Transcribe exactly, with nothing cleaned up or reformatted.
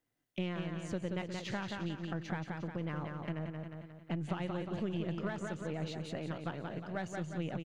And so the next trash week, our trafficker went out and, and, and violently, aggressively, I should say, not violently, aggressively